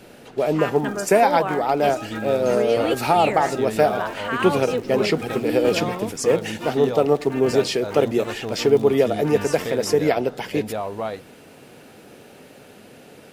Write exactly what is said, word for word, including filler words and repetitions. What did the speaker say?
وأنهم ساعدوا على إظهار بعض الوثائق لتظهر يعني شبهة شبهة الفساد. نحن نطلب من وزير التربية والشباب والرياضة أن يتدخل سريعا للتحقيق